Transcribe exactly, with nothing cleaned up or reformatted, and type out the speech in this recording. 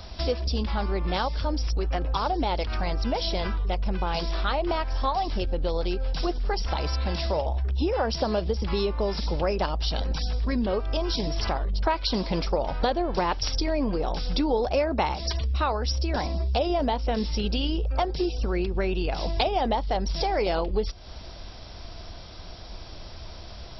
fifteen hundred now comes with an automatic transmission that combines high max hauling capability with precise control. Here are some of this vehicle's great options: remote engine start, traction control, leather-wrapped steering wheel, dual airbags, power steering, A M F M C D, M P three radio, A M F M stereo with